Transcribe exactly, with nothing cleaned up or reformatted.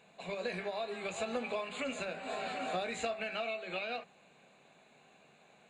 अलैहि वसल्लम कॉन्फ्रेंस है, कारी साहब ने नारा लगाया